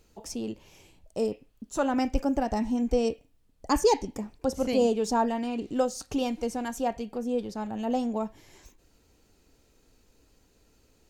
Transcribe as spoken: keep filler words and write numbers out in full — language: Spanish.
eh, solamente contratan gente asiática, pues porque sí. ellos hablan, el, los clientes son asiáticos y ellos hablan la lengua.